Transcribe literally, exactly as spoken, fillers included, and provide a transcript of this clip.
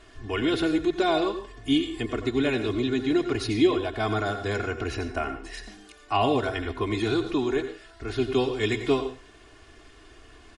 Volvió a ser diputado y, en particular, en dos mil veintiuno presidió la Cámara de Representantes. Ahora, en los comicios de octubre, resultó electo